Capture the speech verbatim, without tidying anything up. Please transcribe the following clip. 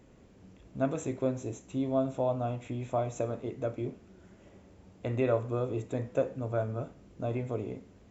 number sequence is T one four nine three five seven eight W and date of birth is twenty third November nineteen forty eight